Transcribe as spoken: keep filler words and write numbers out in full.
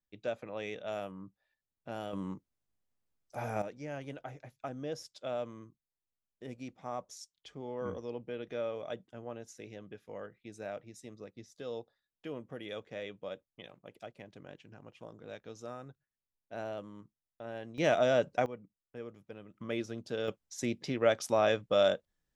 definitely. Um, um, uh, yeah, you know, I I, I missed um, Iggy Pop's tour a Mm. little bit ago. I I want to see him before he's out. He seems like he's still doing pretty okay, but you know, like I can't imagine how much longer that goes on. Um, and yeah, uh, I would it would have been amazing to see T-Rex live, but